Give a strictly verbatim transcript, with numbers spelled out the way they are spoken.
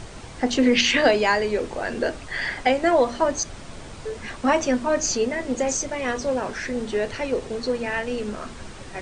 它确实是和压力有关的。哎，那我好奇，我还挺好奇，那你在西班牙做老师，你觉得他有工作压力吗？